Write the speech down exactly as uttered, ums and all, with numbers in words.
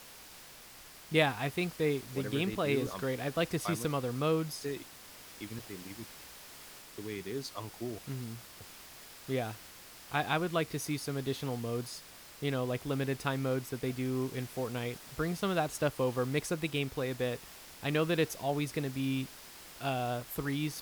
Yeah, I think they the Whatever gameplay they do, is I'm great. I'd like to see some other modes. It. Even if they leave it the way it is, I'm cool. Mm-hmm. Yeah, I, I would like to see some additional modes, you know, like limited time modes that they do in Fortnite. Bring some of that stuff over, mix up the gameplay a bit. I know that it's always going to be uh, threes